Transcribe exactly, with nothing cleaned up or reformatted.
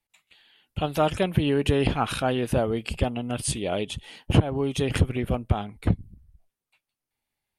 Pan ddarganfuwyd eu hachau Iddewig gan y Natsïaid, rhewwyd ei chyfrifon banc.